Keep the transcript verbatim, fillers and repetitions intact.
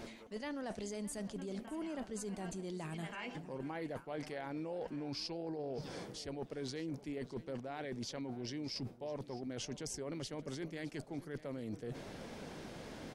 Vedranno la presenza anche di alcuni rappresentanti dell'A N A. Ormai da qualche anno non solo siamo presenti ecco, per dare diciamo così, un supporto come associazione, ma siamo presenti anche concretamente.